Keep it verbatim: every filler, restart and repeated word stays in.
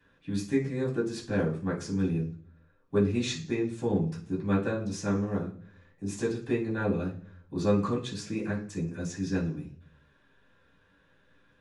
He was thinking of the despair of Maximilian, when he should be informed that Madame de Saint-Méran, instead of being an ally, was unconsciously acting as his enemy.